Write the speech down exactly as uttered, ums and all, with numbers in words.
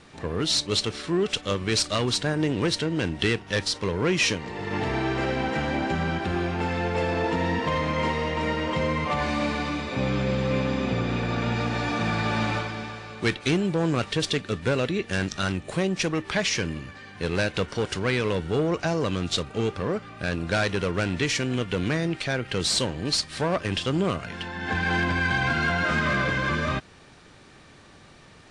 Purse was the fruit of his outstanding wisdom and deep exploration. With inborn artistic ability and unquenchable passion, he led the portrayal of all elements of opera and guided a rendition of the main character's songs far into the night.